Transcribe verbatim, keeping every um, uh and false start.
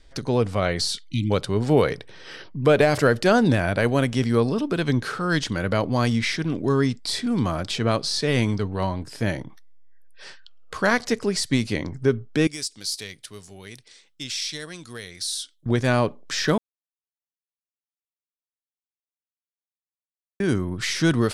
practical advice on what to avoid. But after I've done that, I want to give you a little bit of encouragement about why you shouldn't worry too much about saying the wrong thing. Practically speaking, the biggest mistake to avoid is sharing grace without showing you should reflect